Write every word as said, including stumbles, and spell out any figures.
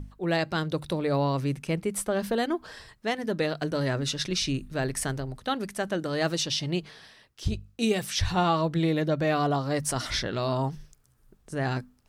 אולי הפעם דוקטור ליאור רביד כן תצטרף אלינו, ונדבר על דריווש השלישי ואלכסנדר מוקדון, וקצת על דריווש השני, כי אי אפשר בלי לדבר על הרצח שלו. זה